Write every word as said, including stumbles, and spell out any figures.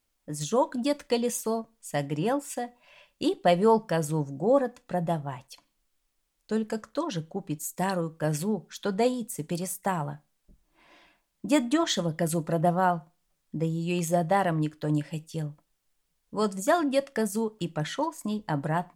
Сжег дед колесо, согрелся и повел козу в город продавать. Только кто же купит старую козу, что доиться перестала? Дед дешево козу продавал, да ее и за даром никто не хотел. Вот взял дед козу и пошел с ней обратно